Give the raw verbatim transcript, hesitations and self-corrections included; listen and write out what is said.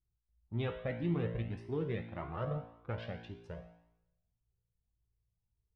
Необходимое предисловие к роману «Кошачий царь».